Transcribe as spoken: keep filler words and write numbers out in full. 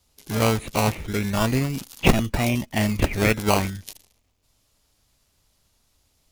Rose of Lunalia, champagne and red wine.